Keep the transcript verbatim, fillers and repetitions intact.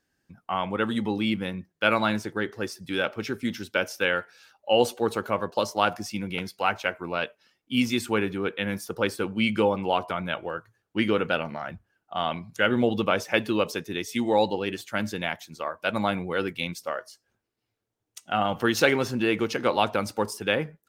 Um, whatever you believe in, BetOnline is a great place to do that. Put your futures bets there. All sports are covered, plus live casino games, blackjack, roulette. Easiest way to do it, and it's the place that we go on the Locked On Network. We go to BetOnline. Um, grab your mobile device, head to the website today, see where all the latest trends and actions are. BetOnline, where the game starts. Uh, for your second listen today, go check out Locked On Sports Today.